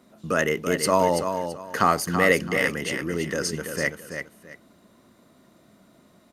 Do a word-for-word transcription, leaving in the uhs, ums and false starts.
but it, it's all it's all cosmetic damage. It really doesn't affect